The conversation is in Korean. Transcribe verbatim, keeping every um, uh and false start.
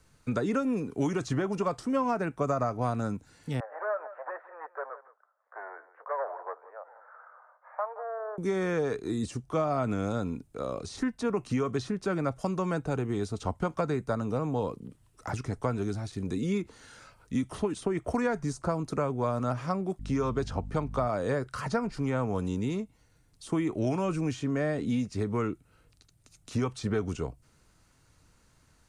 이런 오히려 지배구조가 투명화될 거다라고 하는. 예. 이런 기대심리 때문에 그 주가가 오르거든요. 한국의 이 주가는 어 실제로 기업의 실적이나 펀더멘탈에 비해서 저평가되어 있다는 것은 뭐 아주 객관적인 사실인데 이 이 소위 코리아 디스카운트라고 하는 한국 기업의 저평가의 가장 중요한 원인이 소위 오너 중심의 이 재벌 기업 지배구조.